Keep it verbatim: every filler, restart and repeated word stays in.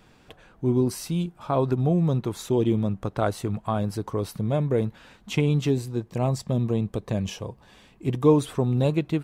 we will see how the movement of sodium and potassium ions across the membrane changes the transmembrane potential. It goes from negative